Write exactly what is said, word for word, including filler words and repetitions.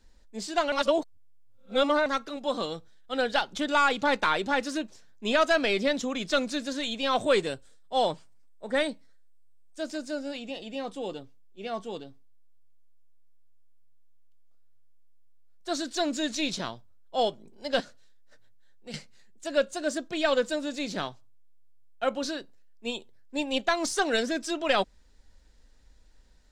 你适当跟他说，能不能让他更不合？然后呢，让去拉一派打一派，就是你要在每天处理政治，这是一定要会的哦。OK， 这这这是一定一定要做的，一定要做的。这是政治技巧哦，那个，你这个这个是必要的政治技巧，而不是你你你当圣人是治不了。